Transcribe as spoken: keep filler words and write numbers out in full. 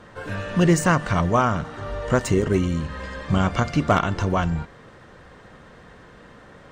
เมื่อได้ทราบข่าวว่าพระเถรีมาพักที่ป่าอันธวัน